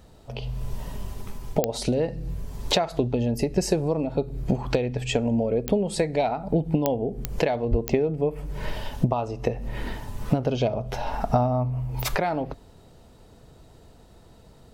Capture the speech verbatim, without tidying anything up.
После част от бежанците се върнаха в хотелите в Черноморието, но сега отново трябва да отидат в базите на държавата. А, в края на